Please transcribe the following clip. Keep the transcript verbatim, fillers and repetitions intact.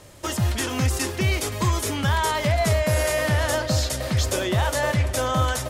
Вернусь, и ты узнаешь, что я далеко от